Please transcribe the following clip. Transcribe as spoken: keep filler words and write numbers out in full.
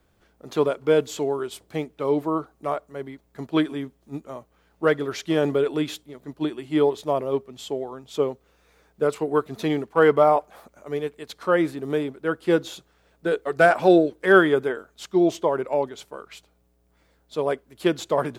until that bed sore is pinked over, not maybe completely uh, regular skin, but at least, you know, completely healed. It's not an open sore. And so that's what we're continuing to pray about. I mean, it, it's crazy to me, but there are kids that, or that whole area there, school started August first. So like the kids started